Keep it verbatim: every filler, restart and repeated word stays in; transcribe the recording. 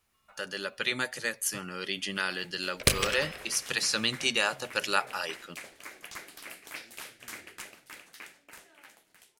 Si tratta della prima creazione originale dell'autore espressamente ideata per la Icon.